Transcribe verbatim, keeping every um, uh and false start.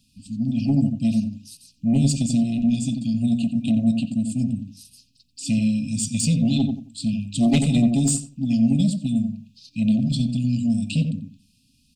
fue muy lejano, pero no es que se me hace que es un equipo que no es un equipo de fútbol. Se, es, es igual, o sea, son diferentes leones, pero en ambos hay trabajo de equipo.